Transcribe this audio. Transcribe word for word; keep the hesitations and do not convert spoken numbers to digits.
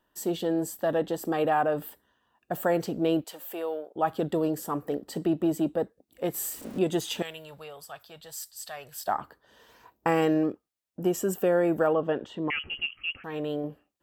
decisions that are just made out of a frantic need to feel like you're doing something, to be busy, but it's you're just churning your wheels, like you're just staying stuck. And this is very relevant to my training